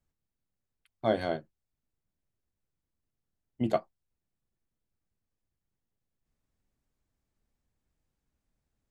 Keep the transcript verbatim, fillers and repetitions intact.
はいはい。見た。